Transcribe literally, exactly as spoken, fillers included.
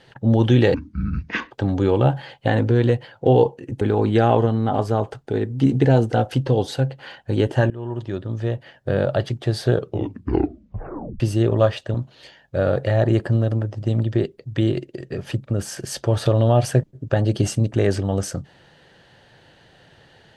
umuduyla çıktım bu yola. Yani böyle o böyle o yağ oranını azaltıp böyle bir, biraz daha fit olsak e, yeterli olur diyordum ve e, açıkçası o fiziğe ulaştım. E, Eğer yakınlarında dediğim gibi bir e, fitness spor salonu varsa bence kesinlikle yazılmalısın.